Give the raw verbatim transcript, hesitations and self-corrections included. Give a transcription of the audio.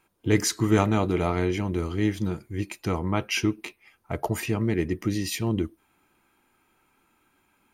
L'ex-gouverneur de la région de Rivne Victor Matchouk a confirmé les dépositions de